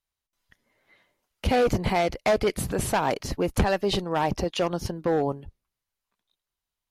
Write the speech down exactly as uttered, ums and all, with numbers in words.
Cadenhead edits the site with television writer Jonathan Bourne.